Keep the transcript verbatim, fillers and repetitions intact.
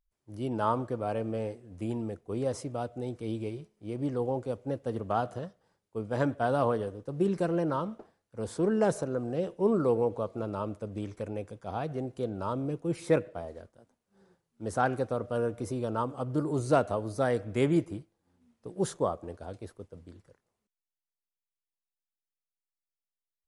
जी, नाम के बारे में दीन में कोई ऐसी बात नहीं कही गई, ये भी लोगों के अपने तजुर्बात हैं। कोई वहम पैदा हो जाए तो तब्दील कर ले नाम। रसूलुल्लाह सल्लल्लाहु अलैहि वसल्लम ने उन लोगों को अपना नाम तब्दील करने का कहा जिनके नाम में कोई शिरक पाया जाता था। मिसाल के तौर पर किसी का नाम अब्दुल उज़्ज़ा था, उज़्ज़ा एक देवी थी, तो उसको आपने कहा कि इसको तब्दील कर लो।